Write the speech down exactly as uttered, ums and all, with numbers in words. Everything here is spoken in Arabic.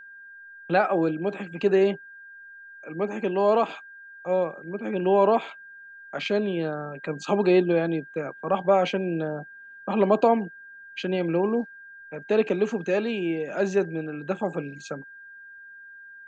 لا، والمضحك في كده ايه؟ المضحك اللي هو راح. اه، المضحك اللي هو راح عشان ي... كان صحابه جايين له يعني بتاع، فراح بقى عشان راح لمطعم عشان يعملوا له، فبالتالي كلفه بتالي ازيد من اللي دفعه في السما.